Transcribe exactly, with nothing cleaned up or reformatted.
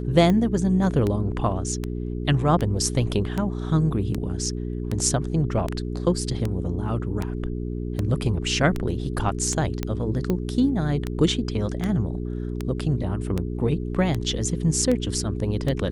Then there was another long pause, and Robin was thinking how hungry he was when something dropped close to him with a loud rap, and looking up sharply he caught sight of a little keen-eyed, bushy-tailed animal looking down from a great branch as if in search of something it had let